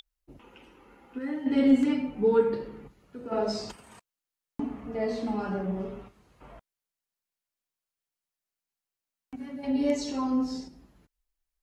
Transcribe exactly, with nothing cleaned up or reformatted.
Well, there is a boat to cross. There's no other boat. There may be a stones.